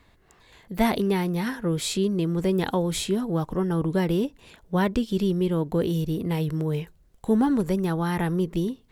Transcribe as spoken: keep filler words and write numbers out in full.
Thaa inyanya rũcinĩ mũthenya o ũcio gwakorwo na ũrugarĩ wa digirii mĩrongo ĩrĩ na ĩmwe. Kuma mũthenya wa aramithi